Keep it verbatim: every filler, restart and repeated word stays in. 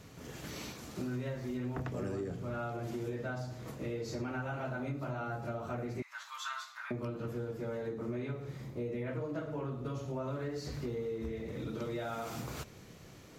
Buenos días, Guillermo. Buenos días. Para Blanquivioletas, eh, semana larga también para trabajar distintas cosas, también con el trofeo de Ciudad Valladolid por medio. Eh, te quería preguntar por dos jugadores que el otro día